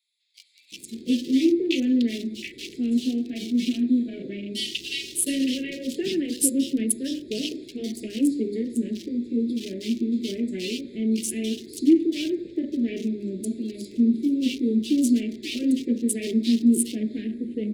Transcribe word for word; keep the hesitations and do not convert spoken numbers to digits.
It's rain for one ring, so I'm qualified from talking about rain. Then, when I was seven, I published my first book called Flying Fingers, Mastering Tools of Learning to Enjoy Writing, and I used a lot of descriptive writing in my book, and I continue to improve my own descriptive writing techniques by practicing.